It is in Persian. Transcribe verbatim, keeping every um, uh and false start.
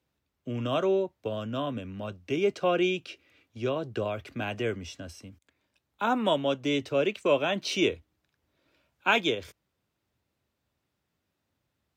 اونا رو با نام ماده تاریک یا دارک مدر میشناسیم. اما ماده تاریک واقعا چیه؟ اگه